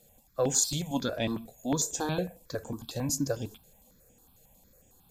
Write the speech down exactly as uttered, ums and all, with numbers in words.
Auf sie wurde ein Großteil der Kompetenzen der Regierung